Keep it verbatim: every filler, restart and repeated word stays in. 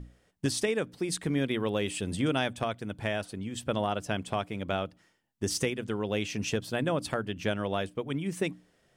The state of police-community relations, you and I have talked in the past, and you spent a lot of time talking about the state of the relationships. And I know it's hard to generalize, but when you think